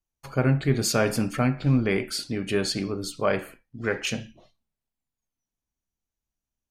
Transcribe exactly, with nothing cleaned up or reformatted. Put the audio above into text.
currently resides in Franklin Lakes, New Jersey with his wife, Gretchen.